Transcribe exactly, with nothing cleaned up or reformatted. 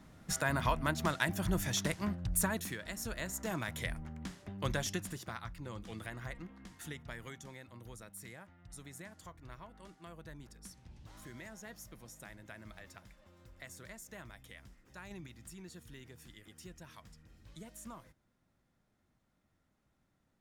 Ist deine Haut manchmal einfach nur verstecken? Zeit für S O S Dermacare. Unterstützt dich bei Akne und Unreinheiten, pflegt bei Rötungen und Rosacea sowie sehr trockener Haut und Neurodermitis. Für mehr Selbstbewusstsein in deinem Alltag. S O S Dermacare, deine medizinische Pflege für irritierte Haut. Jetzt neu.